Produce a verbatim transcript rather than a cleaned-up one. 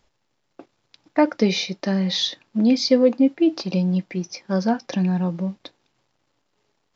Как ты считаешь, мне сегодня пить или не пить, а завтра на работу?